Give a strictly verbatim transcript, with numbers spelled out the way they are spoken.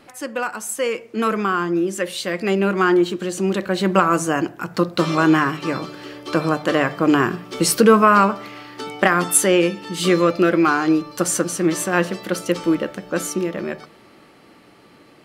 Byla asi normální ze všech, nejnormálnější, protože jsem mu řekla, že blázen. A to tohle ne, jo. Tohle tedy jako ne. Vystudoval práci, život normální, to jsem si myslela, že prostě půjde takhle směrem jako